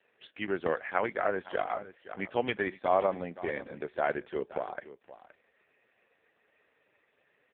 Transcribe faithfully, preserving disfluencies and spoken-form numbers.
ski resort, how he got his job, and he told me that he saw it on LinkedIn and decided to apply.